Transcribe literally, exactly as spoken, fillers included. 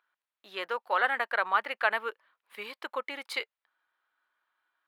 ஏதோ கொலை நடக்கிற மாதிரி கனவு. வேத்து கொட்டிருச்சு.